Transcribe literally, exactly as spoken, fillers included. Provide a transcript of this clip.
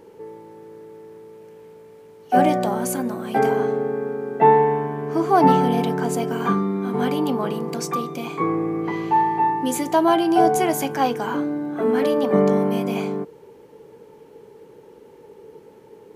夜と朝の間、頬に触れる風があまりにも凛としていて、水たまりに映る世界があまりにも透明で、